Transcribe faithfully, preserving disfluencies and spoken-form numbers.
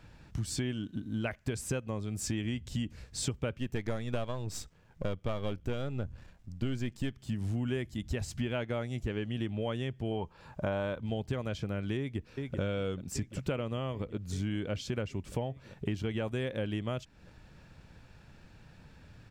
pousser l'acte sept dans une série qui, sur papier, était gagnée d'avance euh, par Holton. Deux équipes qui voulaient, qui, qui aspiraient à gagner, qui avaient mis les moyens pour euh, monter en National League. Euh, c'est tout à l'honneur du H C La Chaux-de-Fonds. Et je regardais euh, les matchs.